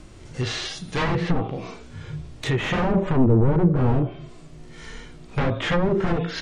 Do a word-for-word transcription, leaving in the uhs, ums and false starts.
It's very simple. To show from the Word of God what true